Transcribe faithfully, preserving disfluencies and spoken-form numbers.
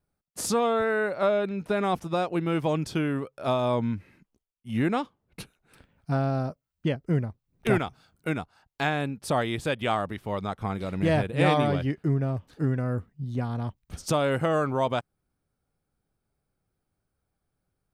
So, and then after that, we move on to um, Una? Uh, yeah, Una. Una. Yeah. Una. And, sorry, you said Yara before, and that kind of got in my yeah, head. Yara, anyway. You, Una, Uno, Yana. So, her and Robert